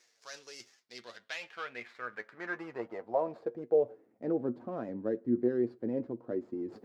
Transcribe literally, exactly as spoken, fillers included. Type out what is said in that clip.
friendly neighborhood banker, and they served the community. They gave loans to people. And over time, right, through various financial crises,